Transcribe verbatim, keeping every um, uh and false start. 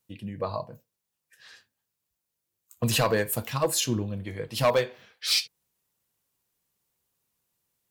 gegenüber habe. Und ich habe Verkaufsschulungen gehört. Ich habe